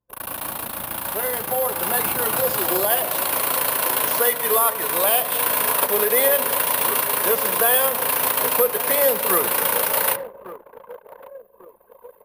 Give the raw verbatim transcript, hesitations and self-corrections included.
Very important to make sure this is latched. The safety lock is latched. Pull it in. This is down. And put the pin through.